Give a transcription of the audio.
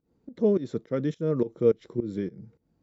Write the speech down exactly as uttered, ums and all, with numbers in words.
Mantou is a Traditional Local Cuisine